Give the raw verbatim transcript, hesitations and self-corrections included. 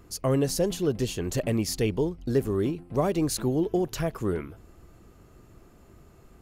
are an essential addition to any stable, livery, riding school or tack room.